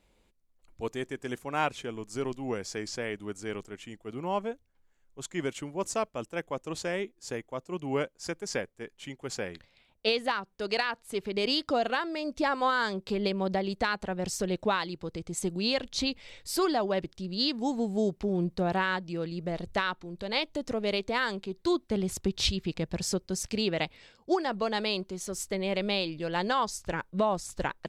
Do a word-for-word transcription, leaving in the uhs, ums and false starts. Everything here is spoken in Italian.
Potete telefonarci allo zero due sei sei due zero tre cinque due nove o scriverci un WhatsApp al tre quattro sei sei quattro due sette sette cinque sei. Esatto, grazie Federico. Rammentiamo anche le modalità attraverso le quali potete seguirci sulla web tv w w w punto radio libertà punto net. Troverete anche tutte le specifiche per sottoscrivere un abbonamento e sostenere meglio la nostra, vostra